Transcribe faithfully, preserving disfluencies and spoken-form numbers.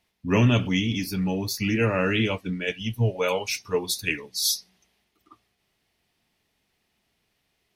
Rhonabwy is the most literary of the medieval Welsh prose tales.